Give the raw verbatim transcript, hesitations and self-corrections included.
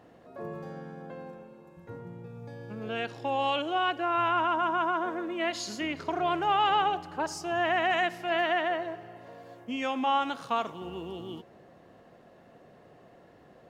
לכל אדם יש זיכרונות כספר, יומן חרוט